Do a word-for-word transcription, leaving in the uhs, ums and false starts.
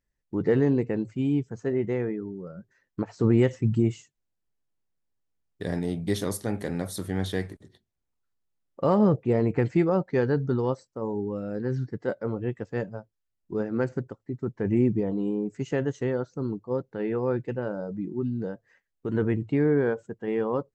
واتقال إن كان في فساد إداري ومحسوبيات في الجيش. يعني الجيش اصلا كان نفسه فيه مشاكل. اه يعني كان في بقى قيادات بالواسطة وناس بتترقى من غير كفاءة وإهمال في التخطيط والتدريب. يعني في شهادة شهية أصلا من قائد طيار كده بيقول: كنا بنطير في طيارات